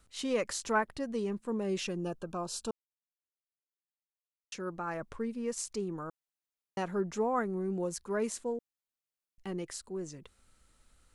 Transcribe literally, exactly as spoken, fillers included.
She extracted the information that the Bostonian by a previous steamer, that her drawing room was graceful and exquisite.